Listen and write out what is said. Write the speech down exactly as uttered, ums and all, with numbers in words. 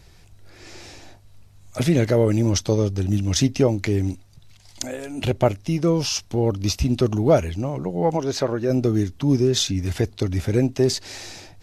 Al fin y al cabo venimos todos del mismo sitio, aunque eh, repartidos por distintos lugares, ¿no? Luego vamos desarrollando virtudes y defectos diferentes